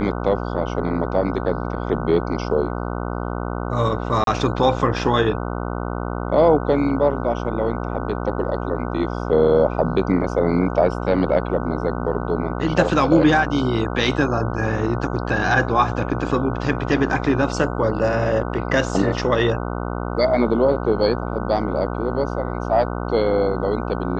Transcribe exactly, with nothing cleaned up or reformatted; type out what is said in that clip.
الطبخ عشان المطاعم دي كانت بتخرب بيوتنا شوية. اه، فعشان توفر شوية. اه، وكان برضه عشان لو انت حبيت تاكل اكل نضيف، آه، حبيت مثلا ان انت عايز تعمل اكله بمزاج برضه ما انتش انت في رحت العموم اي. يعني بعيدا عن ان انت كنت قاعد لوحدك، انت في العموم بتحب تعمل اكل نفسك ولا بتكسل انا شوية؟ لا، انا دلوقتي بقيت احب اعمل اكل مثلا ساعات، آه، لو انت بالليل